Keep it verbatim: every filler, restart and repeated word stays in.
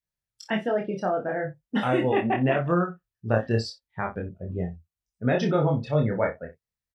I feel like you tell it better. I will never let this happen again. Imagine going home and telling your wife, like,